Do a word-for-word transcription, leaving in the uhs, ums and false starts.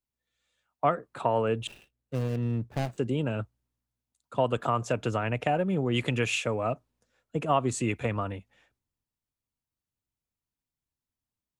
art college in Pasadena called the Concept Design Academy, where you can just show up. Like, obviously, you pay money.